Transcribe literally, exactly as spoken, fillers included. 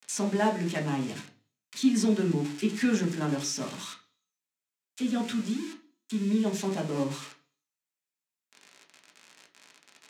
semblables canailles, qu'ils ont de mots et que je plains leur sort. Ayant tout dit, il mit l'enfant à bord.